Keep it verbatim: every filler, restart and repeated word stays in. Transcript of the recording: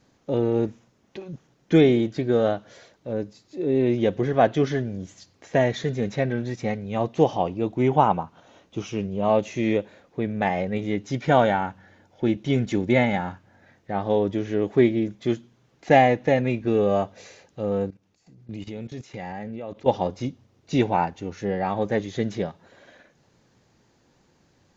呃，对对，这个，呃呃，也不是吧，就是你在申请签证之前，你要做好一个规划嘛，就是你要去会买那些机票呀，会订酒店呀，然后就是会就是在在那个呃旅行之前要做好计计划，就是然后再去申请。